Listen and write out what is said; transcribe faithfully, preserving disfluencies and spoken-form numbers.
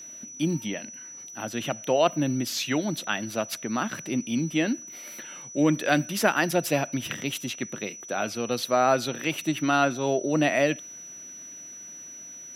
Indien. Also ich habe dort einen Missionseinsatz gemacht in Indien. Und äh, dieser Einsatz, der hat mich richtig geprägt. Also das war so richtig mal so ohne Eltern.